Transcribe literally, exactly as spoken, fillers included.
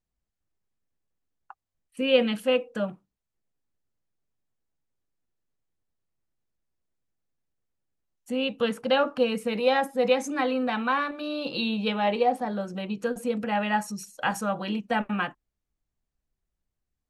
Sí, en efecto. Sí, pues creo que serías, serías una linda mami y llevarías a los bebitos siempre a ver a sus, a su abuelita